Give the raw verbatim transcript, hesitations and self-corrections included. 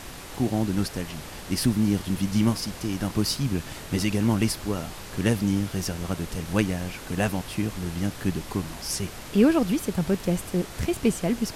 Courant de nostalgie, des souvenirs d'une vie d'immensité et d'impossible, mais également l'espoir que l'avenir réservera de tels voyages, que l'aventure ne vient que de commencer. Et aujourd'hui, c'est un podcast très spécial puisqu'on